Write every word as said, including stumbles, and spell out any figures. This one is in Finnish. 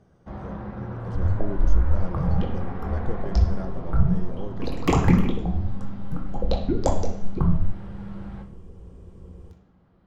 Tosiaan kuutus on tällä hetkellä näköpiirtein eräällä tavalla, että ei ole oikeasti.